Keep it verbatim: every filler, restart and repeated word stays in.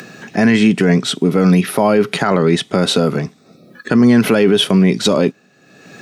energy drinks with only five calories per serving, coming in flavours from the exotic